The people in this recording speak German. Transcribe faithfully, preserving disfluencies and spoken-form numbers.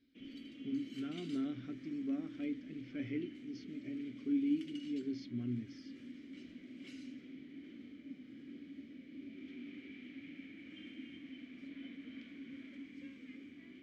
Und Nana hat in Wahrheit ein Verhältnis mit einem Kollegen ihres Mannes.